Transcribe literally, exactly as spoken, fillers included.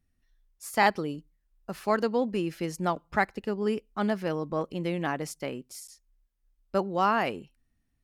Sadly, affordable beef is now practically unavailable in the United States. But why?